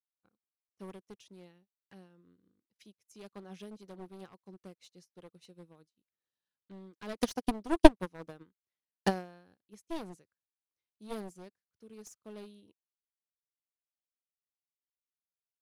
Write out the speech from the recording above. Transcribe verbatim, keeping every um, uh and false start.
teoretycznie um, fikcji jako narzędzi do mówienia o kontekście, z którego się wywodzi. Um, ale też takim drugim powodem e, jest język. Język, który jest z kolei